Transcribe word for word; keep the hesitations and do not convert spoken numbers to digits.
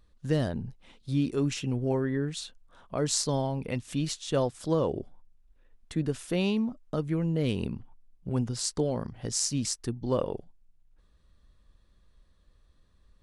Then, ye ocean warriors, our song and feast shall flow to the fame of your name when the storm has ceased to blow.